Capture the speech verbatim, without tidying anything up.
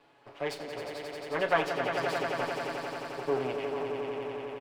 Replacement cost. Renovating an existing property or building a new one.